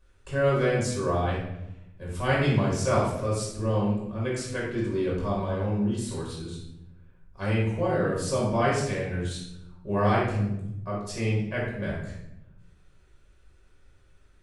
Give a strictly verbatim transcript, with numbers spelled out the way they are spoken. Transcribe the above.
caravanserai, and finding myself thus thrown unexpectedly upon my own resources, I inquire of some bystanders where I can obtain ekmek.